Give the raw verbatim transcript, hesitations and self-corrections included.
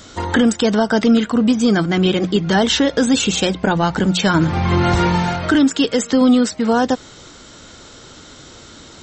Крымский адвокат Эмиль Курбединов намерен и дальше защищать права крымчан. Крымский СТО не успевает